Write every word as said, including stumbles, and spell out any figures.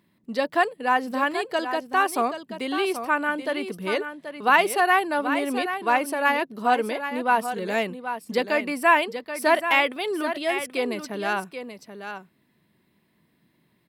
जखन राजधानी कलकत्तासँ दिल्ली स्थानान्तरित भेल, वायसराय नवनिर्मित वायसरायक घरमे निवास लेलनि, जकर डिजाइन सर एडविन लुटियंस कयने छलाह।